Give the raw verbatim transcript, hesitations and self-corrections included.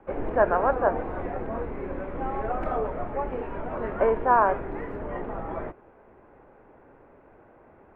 Cioè una volta... Esatto.